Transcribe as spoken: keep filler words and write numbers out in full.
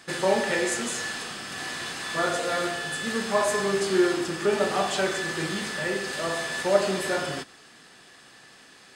phone cases, but um, it's even possible to, to print on objects with a heat height of fourteen centimeters.